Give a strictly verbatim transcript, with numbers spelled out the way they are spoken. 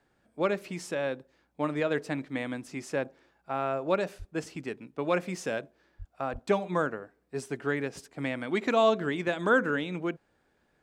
What if he said, one of the other Ten Commandments, he said, uh, what if, this he didn't, but what if he said, uh, don't murder is the greatest commandment? We could all agree that murdering would